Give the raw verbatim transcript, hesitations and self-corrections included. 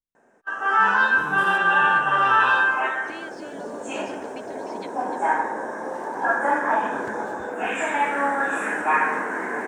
Ah, sí, es solo doce capítulos y ya, se llama.